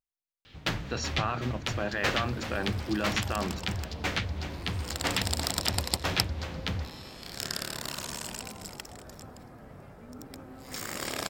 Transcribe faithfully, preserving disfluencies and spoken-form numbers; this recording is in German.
Das Fahren auf zwei Rädern ist ein cooler Stunt.